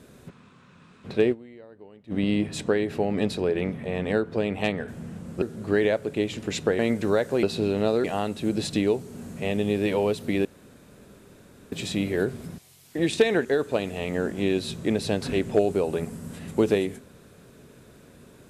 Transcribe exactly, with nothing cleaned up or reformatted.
Today we are going to be spray foam insulating an airplane hangar. Great application for spraying directly. This is another onto the steel and into the O S B that you see here. Your standard airplane hangar is, in a sense, a pole building with a